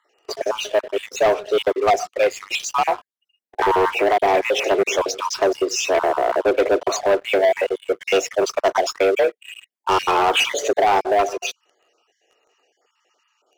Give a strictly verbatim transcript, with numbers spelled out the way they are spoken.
Сказал, что я хотел в Киеве двадцать третьего числа февраля вечером еще успел сходить выпить литовского пива и есть русско-татарской еды, а в шесть утра двадцать